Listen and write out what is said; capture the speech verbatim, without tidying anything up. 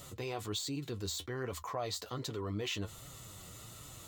they have received of the Spirit of Christ unto the remission of